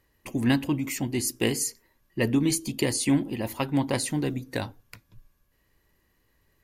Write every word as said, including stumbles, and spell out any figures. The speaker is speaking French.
On y trouve l'introduction d'espèces, la domestication et la fragmentation d'habitats.